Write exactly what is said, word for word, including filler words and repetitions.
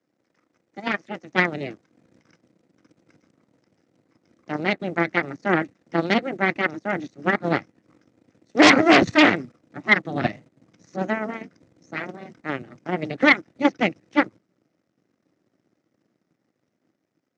I asked what to start with you. Don't make me break out my sword. Don't make me break out my sword. Just walk away. Just walk away, son! Or hop away. Slither away? Slide away? I don't know. Whatever you do. Come on! Yes, pig! Come!